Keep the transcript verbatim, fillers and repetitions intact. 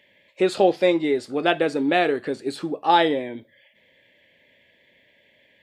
his whole thing is, well, that doesn't matter because it's who I am.